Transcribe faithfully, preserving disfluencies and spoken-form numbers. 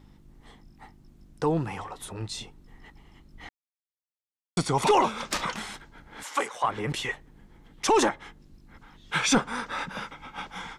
都没有了踪迹。责罚够了，废话连篇，出去。是。